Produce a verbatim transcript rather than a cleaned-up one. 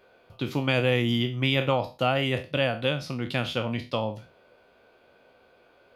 Du får med dig mer data i ett bräde som du kanske har nytta av